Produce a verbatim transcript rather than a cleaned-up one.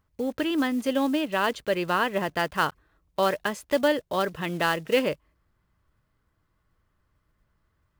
ऊपरी मंजिलों में राज परिवार रहता था और अस्तबल और भंडारगृह